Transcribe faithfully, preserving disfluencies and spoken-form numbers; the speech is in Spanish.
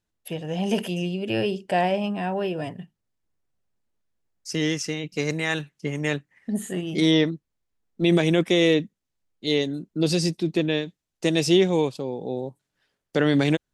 Pierdes el equilibrio y caes en agua y bueno, Sí, sí, qué genial, qué genial. sí. Y me imagino que, eh, no sé si tú tienes, tienes hijos o, o- pero me imagino